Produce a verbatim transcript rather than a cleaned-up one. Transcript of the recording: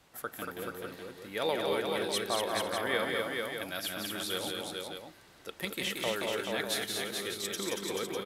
African wood. The yellow wood is Pau Rio, and that's from Brazil. The pinkish colors are next is tulip wood.